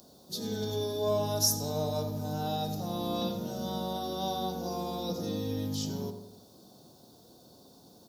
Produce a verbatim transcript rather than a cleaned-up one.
To us the path of knowledge.